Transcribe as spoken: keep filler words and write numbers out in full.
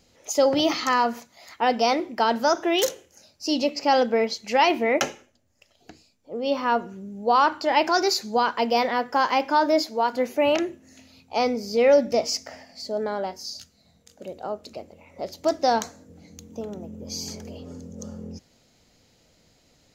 So we have, again, God Valkyrie, Siege Excalibur's driver. We have water, I call this, wa again, I call, I call this water frame, and zero disc. So now let's put it all together. Let's put the thing like this, okay.